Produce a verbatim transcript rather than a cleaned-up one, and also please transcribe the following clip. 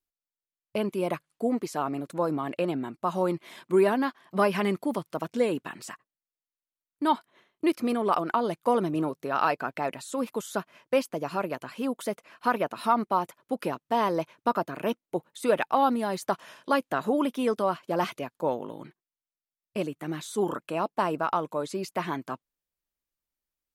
En tiedä, kumpi saa minut voimaan enemmän pahoin, Brianna vai hänen kuvottavat leipänsä. No, nyt minulla on alle kolme minuuttia aikaa käydä suihkussa, pestä ja harjata hiukset, harjata hampaat, pukea päälle, pakata reppu, syödä aamiaista, laittaa huulikiiltoa ja lähteä kouluun. Eli tämä surkea päivä alkoi siis tähän tapaan.